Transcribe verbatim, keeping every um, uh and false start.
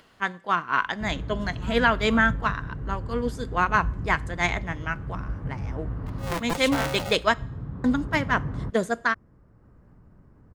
พันกว่าอันไหนตรงไหนให้เราได้มากกว่าเราก็รู้สึกว่าแบบอยากจะได้อันนั้นมากกว่าแล้วไม่ใช่เหมือนเด็กๆว่ามันต้องไปแบบเดอะสตาร์